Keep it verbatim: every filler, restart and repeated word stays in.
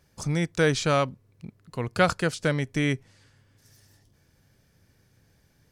תוכנית תשע, כל כך כיף שאתם איתי.